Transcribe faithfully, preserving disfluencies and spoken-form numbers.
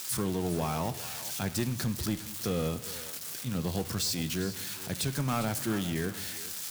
for a little while. I didn't complete the, you know, the whole procedure. I took him out after a year.